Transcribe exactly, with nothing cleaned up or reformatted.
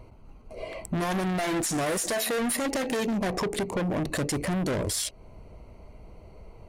Norman Maines neuester Film fällt dagegen bei Publikum und Kritikern durch.